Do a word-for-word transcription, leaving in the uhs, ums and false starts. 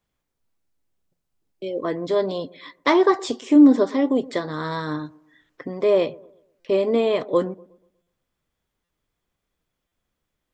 걔 완전히 딸같이 키우면서 살고 있잖아. 근데 걔네 언,